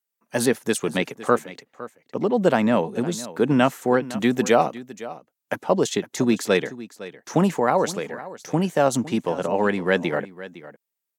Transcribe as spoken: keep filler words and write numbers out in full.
as if this would make it perfect. But little did I know, it was good enough for it to do the job. I published it two weeks later. twenty-four hours later, twenty thousand people had already read the article.